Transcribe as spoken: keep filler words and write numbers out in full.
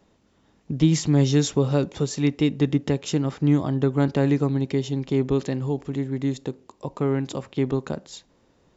these measures will help facilitate the detection of new underground telecommunication cables and hopefully reduce the occurrence of cable cuts